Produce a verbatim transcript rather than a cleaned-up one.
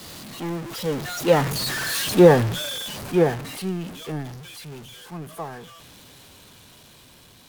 Q T, yeah, yeah, yeah, T N T twenty-five.